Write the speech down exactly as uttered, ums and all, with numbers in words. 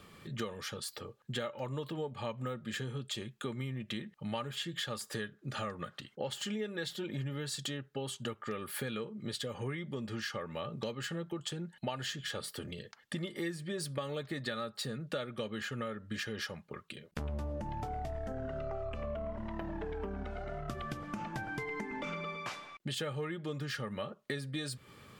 জনস্বাস্থ্য, যার অন্যতম ভাবনার বিষয় হচ্ছে কমিউনিটির মানসিক স্বাস্থ্যের ধারণাটি। অস্ট্রেলিয়ান ন্যাশনাল ইউনিভার্সিটির পোস্ট ডক্টরাল ফেলো মিস্টার হরিবন্ধু শর্মা গবেষণা করছেন মানসিক স্বাস্থ্য নিয়ে। তিনি এসবিএস বাংলাকে জানাচ্ছেন তার গবেষণার বিষয় সম্পর্কে। Mister হরিবন্ধু Sharma, SBS